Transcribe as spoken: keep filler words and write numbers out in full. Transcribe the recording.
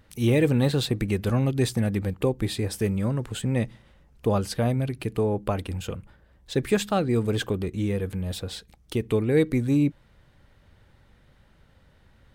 Οι έρευνές σας επικεντρώνονται στην αντιμετώπιση ασθενειών όπως είναι το Alzheimer και το Parkinson. Σε ποιο στάδιο βρίσκονται οι έρευνές σας? Και το λέω επειδή